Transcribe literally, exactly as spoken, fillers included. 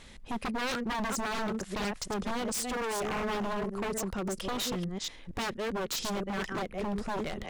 He could not run his mind at the fact that he had a story already in courts and publication, but which he had not yet completed.